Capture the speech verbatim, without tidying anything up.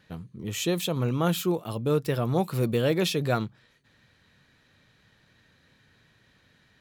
יושב שם על משהו הרבה יותר עמוק, וברגע שגם